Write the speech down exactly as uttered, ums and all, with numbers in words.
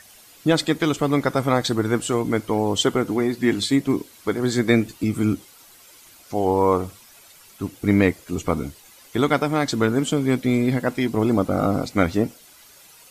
Μιας και τέλος πάντων κατάφερα να ξεμπερδέψω με το Separate Ways ντι ελ σι του Resident Evil φορ του remake τέλος πάντων. Και λέω κατάφερα να ξεμπερδέψω διότι είχα κάτι προβλήματα στην αρχή